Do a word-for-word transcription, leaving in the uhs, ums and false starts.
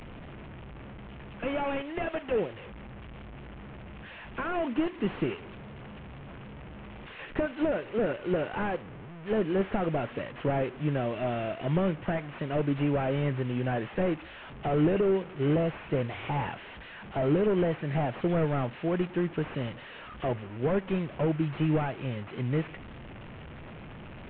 And y'all ain't never doing it. I don't get the shit. Cause look, look, look, I let, let's talk about sex, right? You know, uh, among practicing O B G Y Ns in the United States, a little less than half, a little less than half, somewhere around forty-three percent of working O B G Y Ns in this